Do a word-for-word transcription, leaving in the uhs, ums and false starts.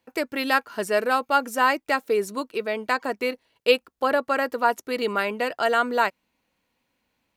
सात एप्रिलाक हजर रावपाक जाय त्या फेसबूक इव्हॅन्टाखातीर एक परपरत वाजपी रिमांयडर अलार्म लाय